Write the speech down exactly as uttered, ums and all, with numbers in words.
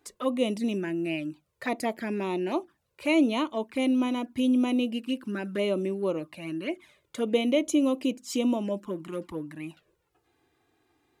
ogendini mang'eny. Kata kamano, Kenya ok en mana piny ma nigi gik mabeyo miwuoro kende, to bende ting'o kit chiemo mopogore opogore.